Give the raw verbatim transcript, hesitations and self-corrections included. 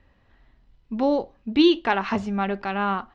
ぼ、B から始まるから、